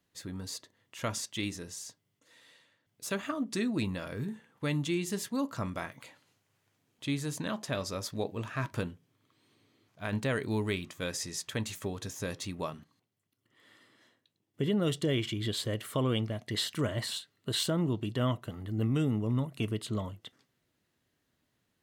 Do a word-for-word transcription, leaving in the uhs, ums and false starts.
So we must trust Jesus. So how do we know when Jesus will come back? Jesus now tells us what will happen. And Derek will read verses twenty-four to thirty-one. But in those days, Jesus said, following that distress, the sun will be darkened and the moon will not give its light.